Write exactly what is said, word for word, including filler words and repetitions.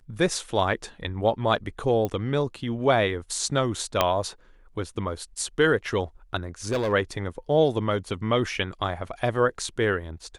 This flight, in what might be called a Milky Way of snow stars, was the most spiritual and exhilarating of all the modes of motion I have ever experienced.